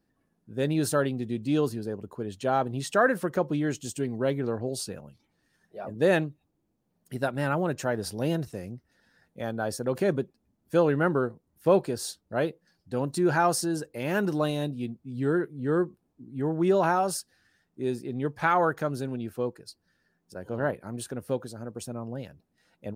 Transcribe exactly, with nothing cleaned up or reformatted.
Then he was starting to do deals. He was able to quit his job, and he started for a couple of years just doing regular wholesaling. Yeah. And then he thought, man, I want to try this land thing. And I said, okay, but Phil, remember, focus, right? Don't do houses and land. You, your, your, your wheelhouse is, and your power comes in when you focus. He's like, all right, I'm just going to focus one hundred percent on land. And